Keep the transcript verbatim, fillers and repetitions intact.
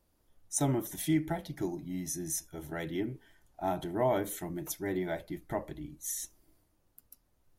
Some of the few practical uses of radium are derived from its radioactive properties.